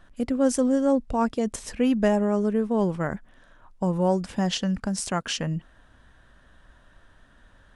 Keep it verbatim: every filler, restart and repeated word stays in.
It was a little pocket three-barrel revolver of old-fashioned construction.